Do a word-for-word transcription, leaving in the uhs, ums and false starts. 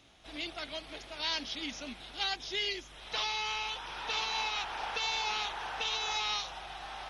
Im Hintergrund müsste Rahn schießen. Rahn schießt. Tor! Tor! Tor! Tor!